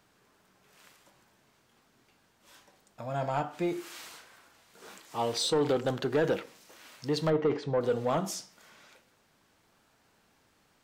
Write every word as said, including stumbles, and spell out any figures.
And when I'm happy, I'll solder them together. This might take more than once,